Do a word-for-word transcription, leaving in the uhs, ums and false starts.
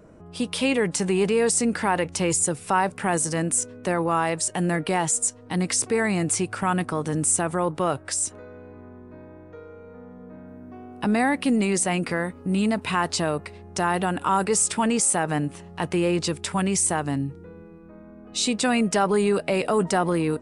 He catered to the idiosyncratic tastes of five presidents, their wives, and their guests, an experience he chronicled in several books. American news anchor Nina Pachoke died on August twenty-seventh at the age of twenty-seven. She joined W A O W